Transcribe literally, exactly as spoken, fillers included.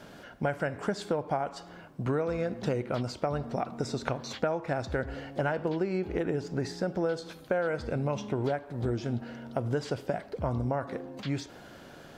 My friend Chris Philpott's brilliant take on the spelling plot. This is called Spellcaster, and I believe it is the simplest, fairest, and most direct version of this effect on the market. You